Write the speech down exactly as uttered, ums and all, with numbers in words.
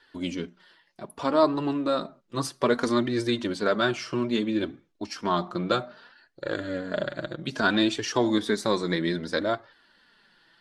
bu gücü. Ya para anlamında nasıl para kazanabiliriz deyince mesela ben şunu diyebilirim uçma hakkında. Ee, bir tane işte şov gösterisi hazırlayabiliriz mesela.